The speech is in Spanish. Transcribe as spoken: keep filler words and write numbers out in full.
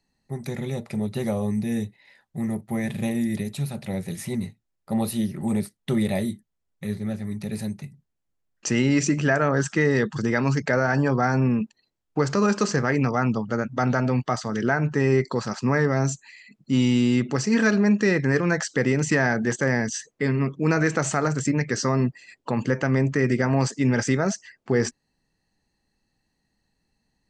punto de realidad que hemos llegado donde uno puede revivir hechos a través del cine, como si uno estuviera ahí. Eso me hace muy interesante. Sí, sí, claro, es que pues digamos que cada año van, pues todo esto se va innovando, ¿verdad? Van dando un paso adelante, cosas nuevas y pues sí, realmente tener una experiencia de estas, en una de estas salas de cine que son completamente, digamos, inmersivas, pues